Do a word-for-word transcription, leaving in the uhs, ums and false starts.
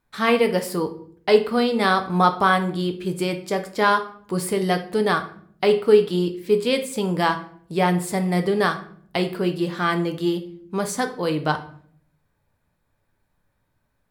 ꯍꯥꯏꯔꯒꯁꯨ ꯑꯩꯈꯣꯏꯅ ꯃꯄꯥꯟꯒꯤ ꯐꯤꯖꯦꯠ ꯆꯛꯆꯥ ꯄꯨꯁꯤꯜꯂꯛꯇꯨꯅ ꯑꯩꯈꯣꯏꯒꯤ ꯐꯤꯖꯦꯠꯁꯤꯡꯒ ꯌꯥꯟꯁꯟꯅꯗꯨꯅ ꯑꯩꯈꯣꯏꯒꯤ ꯍꯥꯟꯅꯒꯤ ꯃꯁꯛ ꯑꯣꯏꯕ